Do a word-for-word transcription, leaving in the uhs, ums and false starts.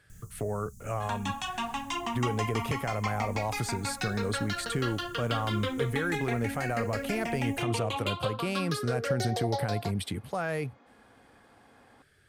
for um, doing, they get a kick out of my out of offices during those weeks too. But um, invariably when they find out about camping, it comes up that I play games, and that turns into what kind of games do you play?